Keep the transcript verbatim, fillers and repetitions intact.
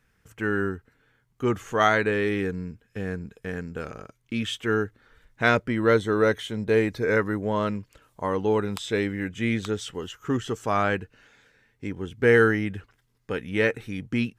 After Good Friday and and and uh, Easter, happy Resurrection Day to everyone. Our Lord and Savior Jesus was crucified. He was buried, but yet he beat